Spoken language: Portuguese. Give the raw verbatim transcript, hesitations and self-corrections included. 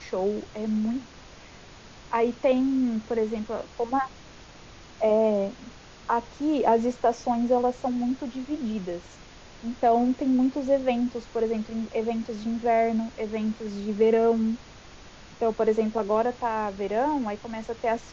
show, é muito... Aí tem, por exemplo, como a, é, aqui as estações elas são muito divididas. Então tem muitos eventos, por exemplo, eventos de inverno, eventos de verão. Então, por exemplo, agora tá verão, aí começa a ter as